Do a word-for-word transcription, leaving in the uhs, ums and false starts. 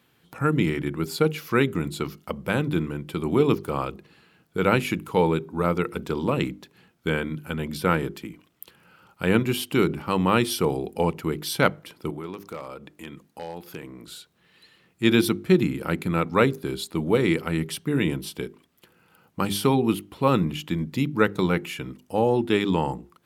permeated with such fragrance of abandonment to the will of God that I should call it rather a delight than an anxiety. I understood how my soul ought to accept the will of God in all things. It is a pity I cannot write this the way I experienced it. My soul was plunged in deep recollection all day long.